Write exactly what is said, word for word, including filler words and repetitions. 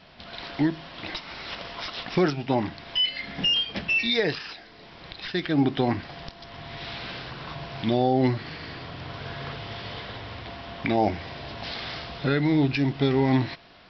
Good. First button. Yes. Second button. No. No. Remove jumper one.